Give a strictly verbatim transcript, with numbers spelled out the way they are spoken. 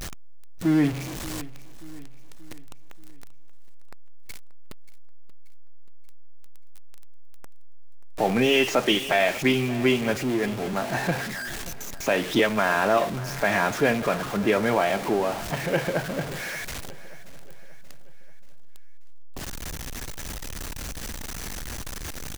ผมนี่สติแตกวิ่งวิ่งแล้วพี่เป็นผมอะใส่เกียร์หมาแล้วไปหาเพื่อนก่อนคนเดียวไม่ไหวอะกลัว